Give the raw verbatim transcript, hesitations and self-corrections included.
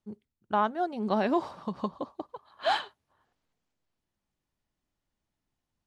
음, 라면인가요?